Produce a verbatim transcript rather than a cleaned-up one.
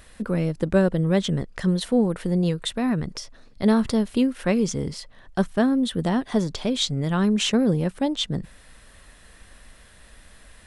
Gray of the Bourbon Regiment comes forward for the new experiment, and after a few phrases, affirms without hesitation that I am surely a Frenchman.